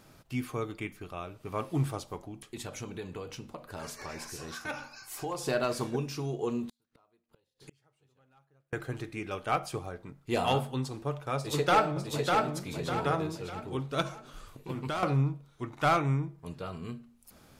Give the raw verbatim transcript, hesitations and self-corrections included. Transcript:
Die Folge geht viral. Wir waren unfassbar gut. Ich habe schon mit dem deutschen Podcastpreis gerechnet. Vor Serdar Somuncu und David Brecht. Ich habe schon darüber nachgedacht, wer könnte die Laudatio halten ja. auf unserem Podcast. Ich und, dann, ja, ich und, dann, und, dann, und, dann, und dann und dann und dann und dann und dann